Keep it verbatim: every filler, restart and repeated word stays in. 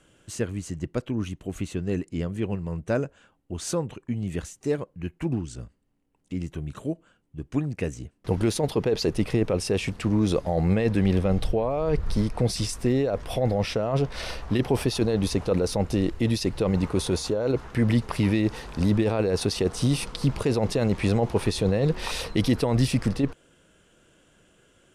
service des pathologies professionnelles et environnementales au centre universitaire de Toulouse. Il est au micro de Pauline Casier. Donc le centre P E P S a été créé par le C H U de Toulouse en mai deux mille vingt-trois, qui consistait à prendre en charge les professionnels du secteur de la santé et du secteur médico-social, public, privé, libéral et associatif, qui présentaient un épuisement professionnel et qui étaient en difficulté.